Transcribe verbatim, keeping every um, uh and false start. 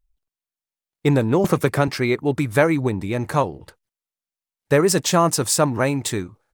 In the north of the country it will be very windy and cold. There is a chance of some rain too,